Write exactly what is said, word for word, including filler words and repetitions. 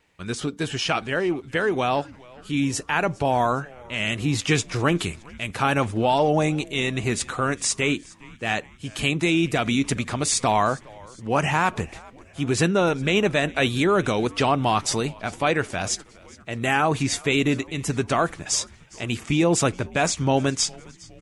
And this was this was shot very very well. He's at a bar and he's just drinking and kind of wallowing in his current state that he came to A E W to become a star. What happened? He was in the main event a year ago with Jon Moxley at Fyter Fest, and now he's faded into the darkness. And he feels like the best moments